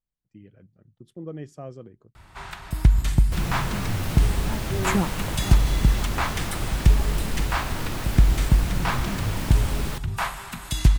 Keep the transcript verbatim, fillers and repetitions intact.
ti életben? Tudsz mondani egy százalékot?